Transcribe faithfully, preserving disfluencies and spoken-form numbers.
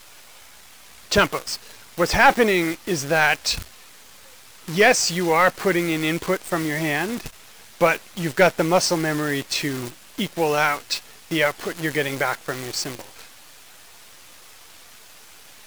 tempos. What's happening is that, yes, you are putting in input from your hand, but you've got the muscle memory to equal out the output you're getting back from your cymbal.